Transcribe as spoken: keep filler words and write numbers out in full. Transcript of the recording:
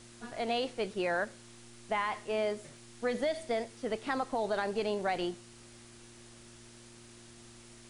an aphid here that is resistant to the chemical that I'm getting ready